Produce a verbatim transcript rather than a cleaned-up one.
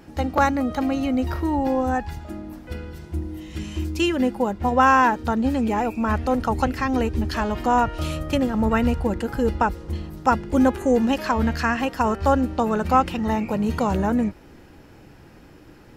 แตงกวาหนึ่งทำไมอยู่ในขวดที่อยู่ในขวดเพราะว่าตอนที่หนึ่งย้ายออกมาต้นเขาค่อนข้างเล็กนะคะแล้วก็ที่หนึ่งเอามาไว้ในขวดก็คือปรับปรับอุณหภูมิให้เขานะคะให้เขาต้นโตแล้วก็แข็งแรงกว่านี้ก่อนแล้วหนึ่ง